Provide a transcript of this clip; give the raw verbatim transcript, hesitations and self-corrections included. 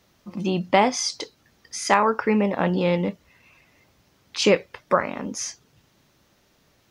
the best sour cream and onion chip brands.